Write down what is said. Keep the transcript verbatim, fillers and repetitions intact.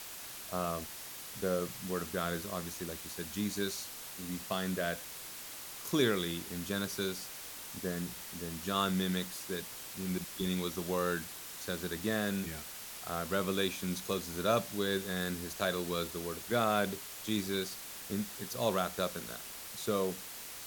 Um, the Word of God is obviously, like you said, Jesus. We find that clearly in Genesis. Then, then John mimics that in the beginning was the Word, says it again. Yeah. Uh, Revelations closes it up with, and his title was the Word of God, Jesus. And it's all wrapped up in that. So